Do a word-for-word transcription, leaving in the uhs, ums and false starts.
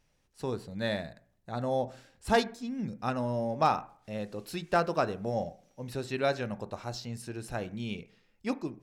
そうですよね。あの最近あのまあえっとツイッターとかでもお味噌汁ラジオのことを発信する際によく